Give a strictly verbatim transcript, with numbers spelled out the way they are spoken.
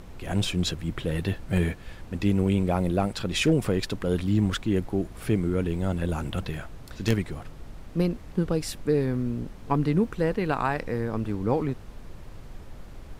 gerne synes, at vi er platte. Øh, men det er nu engang en lang tradition for Ekstra Bladet lige måske at gå fem øre længere end alle andre der. Så det har vi gjort. Men Knud Brix, øh, om det er nu platte eller ej, øh, om det er ulovligt,